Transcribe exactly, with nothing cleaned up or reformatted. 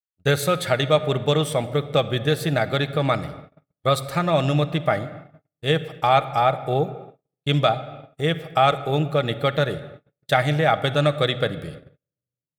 ଦେଶ ଛାଡ଼ିବା ପୂର୍ବରୁ ସମ୍ପୃକ୍ତ ବିଦେଶୀ ନାଗରିକମାନେ ପ୍ରସ୍ଥାନ ଅନୁମତି ପାଇଁ ଏଫ୍ ଆର୍ ଆର୍ ଓ କିମ୍ବା ଏଫ୍ ଆର୍ ଓଙ୍କ ନିକଟରେ ଚାହିଁଲେ ଆବେଦନ କରିପାରିବେ ।